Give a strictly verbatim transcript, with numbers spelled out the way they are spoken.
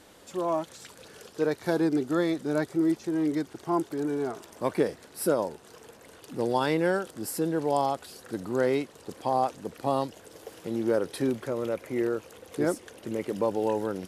rocks that I cut in the grate that I can reach in and get the pump in and out. Okay, so the liner, the cinder blocks, the grate, the pot, the pump, and you've got a tube coming up here to, yep. to make it bubble over and